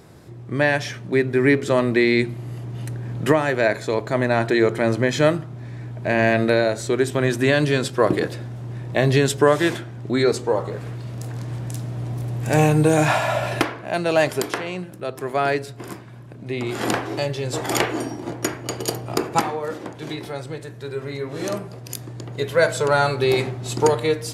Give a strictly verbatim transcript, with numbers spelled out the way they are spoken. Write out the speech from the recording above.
mesh with the ribs on the drive axle coming out of your transmission. And uh, so this one is the engine sprocket. Engine sprocket, wheel sprocket. And, uh, and the length of chain that provides the engine's uh, power to be transmitted to the rear wheel. It wraps around the sprockets